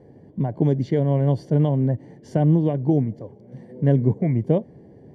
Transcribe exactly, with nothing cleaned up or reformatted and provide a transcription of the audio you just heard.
ma come dicevano le nostre nonne, s'annuda a gomito, nel gomito.